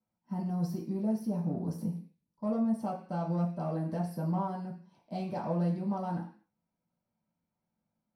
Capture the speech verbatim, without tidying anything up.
Hän nousi ylös ja huusi: kolmesataa vuotta olen tässä maannut, enkä ole Jumalan